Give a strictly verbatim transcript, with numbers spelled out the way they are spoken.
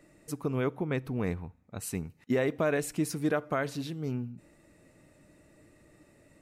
quando eu cometo um erro, assim. E aí parece que isso vira parte de mim.